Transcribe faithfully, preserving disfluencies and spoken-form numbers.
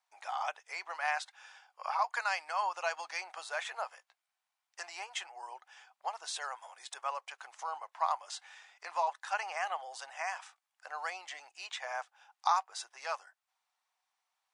God, Abram asked, "How can I know that I will gain possession of it?" In the ancient world, one of the ceremonies developed to confirm a promise involved cutting animals in half and arranging each half opposite the other.